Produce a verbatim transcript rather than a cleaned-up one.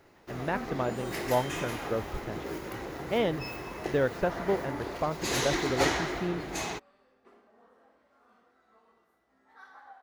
and maximizing long-term growth potential. And their accessible and responsive investor relations team